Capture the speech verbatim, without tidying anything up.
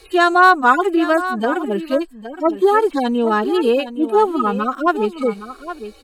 એશિયામાં બાળ દિવસ દર વર્ષે અગિયાર જાન્યુઆરીએ ઉજવવામાં આવે છે.